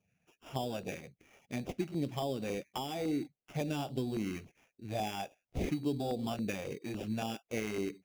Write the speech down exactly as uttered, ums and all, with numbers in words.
holiday. And speaking of holiday, I cannot believe that Super Bowl Monday is not a